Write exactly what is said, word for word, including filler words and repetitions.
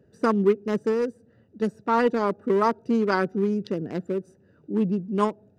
some witnesses, despite our proactive outreach and efforts, we did not